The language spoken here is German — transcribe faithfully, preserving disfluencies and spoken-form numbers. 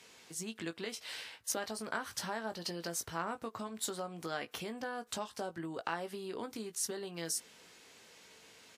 sie glücklich. zweitausendacht heiratete das Paar, bekommt zusammen drei Kinder, Tochter Blue Ivy und die Zwillinge